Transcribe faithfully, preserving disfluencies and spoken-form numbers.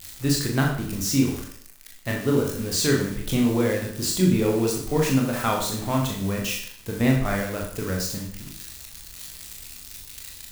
This could not be concealed, and Lilith and the servant became aware that the studio was the portion of the house in haunting which the vampire left the rest in peace.